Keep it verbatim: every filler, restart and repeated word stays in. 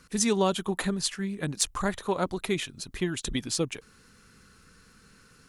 Physiological chemistry and its practical applications appears to be the subject.